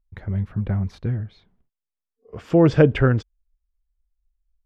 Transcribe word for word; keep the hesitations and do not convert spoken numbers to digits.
coming from downstairs. Four's head turns.